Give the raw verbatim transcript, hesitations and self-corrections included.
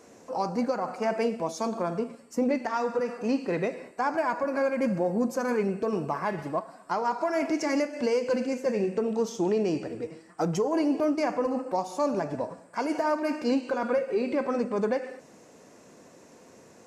अधिक रखापी पसंद करती सिंपली ता ऊपर क्लिक करेंगे तापर आपंकर बहुत सारा रिंगटोन बाहर जीव आपड़ ये चाहिए प्ले करके से रिंगटोन को शुणी नहीं पारे आ जो रिंगटोन टी आपको पसंद लगे खाली ता ऊपर क्लिक कलापर ये देखते गोटे